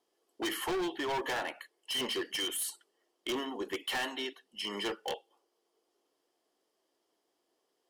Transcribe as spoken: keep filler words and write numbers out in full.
We fold the organic ginger juice in with the candied ginger pulp.